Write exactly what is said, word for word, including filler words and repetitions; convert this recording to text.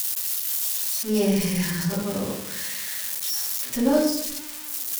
Yeah. The most